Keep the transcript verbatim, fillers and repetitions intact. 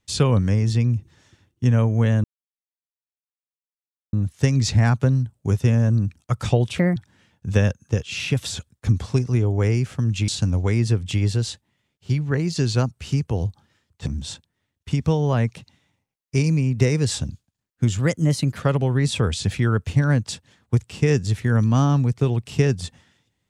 so amazing, you know, when things happen within a culture that that shifts completely away from Jesus and the ways of Jesus. He raises up people, people like Amy Davison, who's written this incredible resource. If you're a parent with kids, if you're a mom with little kids,